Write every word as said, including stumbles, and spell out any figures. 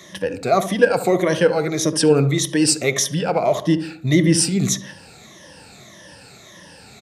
Welt. Ja, viele erfolgreiche Organisationen wie SpaceX, wie aber auch die Navy Seals